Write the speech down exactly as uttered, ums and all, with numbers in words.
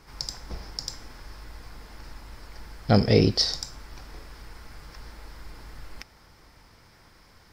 num eight